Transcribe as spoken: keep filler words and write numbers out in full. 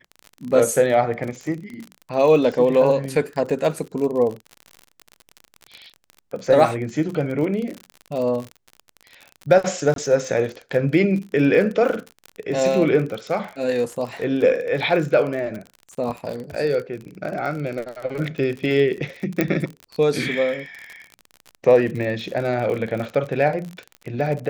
لا بس ثانية واحدة، كان السيتي. هقول لك السيتي خد اقول مين؟ فك... هتتقال في الكلور الرابع. طب ثانية واحدة، راح. جنسيته كاميروني. اه. بس بس بس عرفت، كان بين الانتر، السيتي اه. والانتر صح؟ ايوه صح. ال- الحارس ده اونانا. صح يا باشا. ايوه كده. لا يا عم انا قلت في ايه. خش بقى. طيب ماشي، انا هقول لك، انا اخترت لاعب. اللاعب